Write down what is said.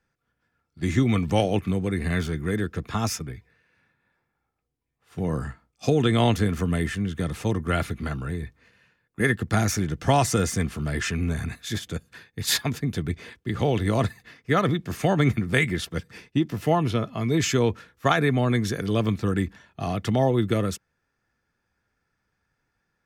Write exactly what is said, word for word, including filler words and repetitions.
the human vault, nobody has a greater capacity for holding on to information. He's got a photographic memory, greater capacity to process information, and it's just a, it's something to be behold. He ought to, he ought to be performing in Vegas, but he performs on this show Friday mornings at eleven thirty. Uh, tomorrow we've got a